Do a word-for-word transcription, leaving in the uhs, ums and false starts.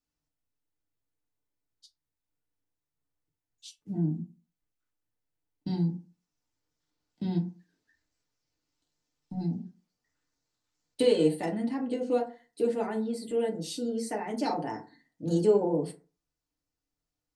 嗯嗯嗯嗯。对，反正他们就说就说啊，意思就是说你信伊斯兰教的，你就